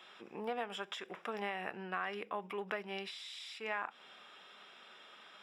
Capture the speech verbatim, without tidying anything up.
neviem, že či úplne najobľúbenejšia.